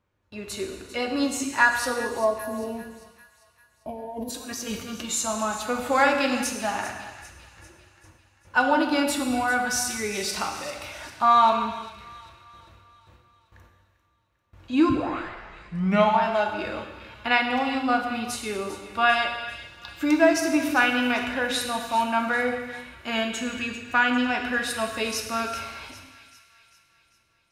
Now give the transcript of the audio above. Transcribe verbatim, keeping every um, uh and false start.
YouTube. It means the absolute world for me. And I just want to say thank you so much. But before I get into that, I want to get into more of a serious topic. Um, you know I love you, and I know you love me too, but for you guys to be finding my personal phone number and to be finding my personal Facebook